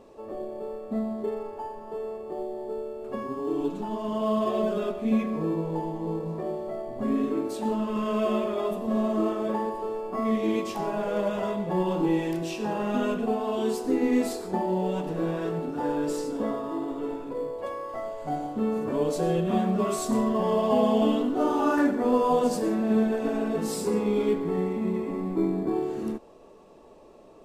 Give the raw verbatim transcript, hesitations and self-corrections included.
Frozen in the snow lie roses sleeping.